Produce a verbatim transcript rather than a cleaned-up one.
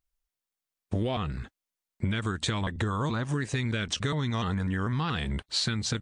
one. Never tell a girl everything that's going on in your mind, since it